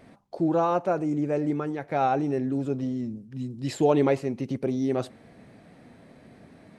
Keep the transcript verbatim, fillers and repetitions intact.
curata a dei livelli maniacali nell'uso di, di- di suoni mai sentiti prima,